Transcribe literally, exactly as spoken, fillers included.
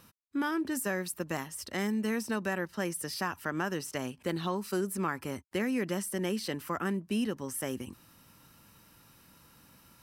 Mom deserves the best, and there's no better place to shop for Mother's Day than Whole Foods Market. They're your destination for unbeatable savings.